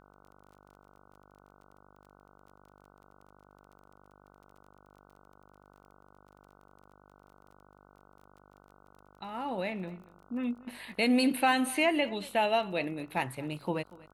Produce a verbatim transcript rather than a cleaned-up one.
Ah, bueno. Mm. En mi infancia le gustaba, bueno, en mi infancia, en mi juventud.